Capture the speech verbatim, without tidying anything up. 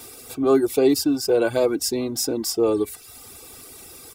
familiar faces that I haven't seen since uh, the